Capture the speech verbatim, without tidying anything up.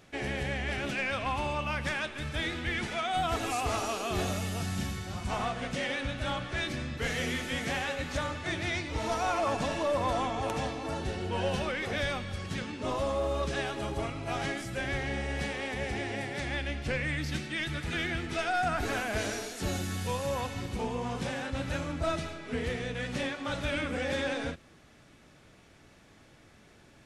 All I had to think me was my heart began to jumping, baby had it jumping. Whoa, oh yeah, you know that the one night stand, in case you get the thing blind. Oh, more than a number, ready in my lyrics.